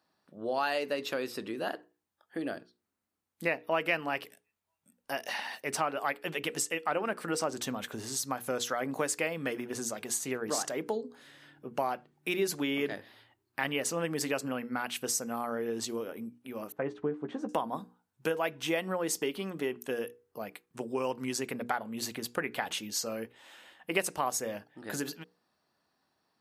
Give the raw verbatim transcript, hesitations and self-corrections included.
Why they chose to do that, who knows? Yeah, well, again, like, uh, it's hard to, like, I don't want to criticize it too much because this is my first Dragon Quest game. Maybe this is like a series right. staple, but it is weird. Okay. And yeah, some of the music doesn't really match the scenarios you are, you are faced with, which is a bummer. But like, generally speaking, the, the like the world music and the battle music is pretty catchy, so it gets a pass there. Because okay.